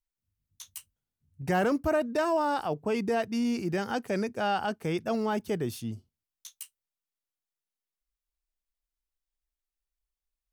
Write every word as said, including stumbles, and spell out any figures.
Garin farar dawa akwai daɗi idan aka niƙa aka yi ɗan wake da shi.